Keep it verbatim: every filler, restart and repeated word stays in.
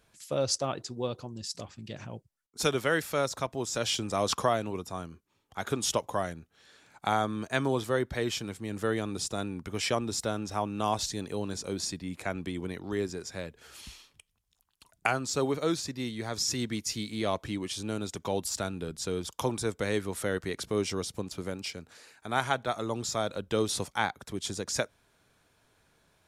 first started to work on this stuff and get help? So the very first couple of sessions, I was crying all the time. I couldn't stop crying. Um, Emma was very patient with me and very understanding, because she understands how nasty an illness O C D can be when it rears its head. And so with O C D, you have C B T E R P, which is known as the gold standard. So it's cognitive behavioral therapy, exposure response prevention. And I had that alongside a dose of ACT, which is accept